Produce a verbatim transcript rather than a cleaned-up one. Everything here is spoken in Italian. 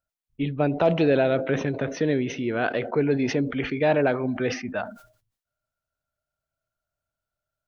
Il vantaggio della rappresentazione visiva è quello di semplificare la complessità.